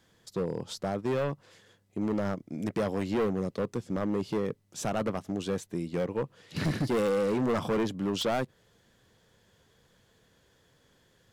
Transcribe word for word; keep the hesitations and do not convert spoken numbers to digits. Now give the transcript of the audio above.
στο στάδιο. Ήμουνα νηπιαγωγείο ήμουνα τότε, θυμάμαι είχε σαράντα βαθμούς ζέστη, Γιώργο, και ήμουνα χωρίς μπλούζα.